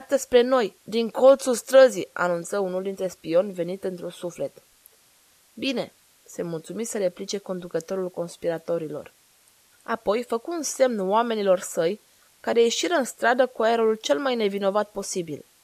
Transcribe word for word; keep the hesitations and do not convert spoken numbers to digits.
spre noi, din colțul străzii, anunță unul dintre spioni venit într-un suflet. Bine, se mulțumi să replice conducătorul conspiratorilor. Apoi făcu un semn oamenilor săi, care ieșiră în stradă cu aerul cel mai nevinovat posibil.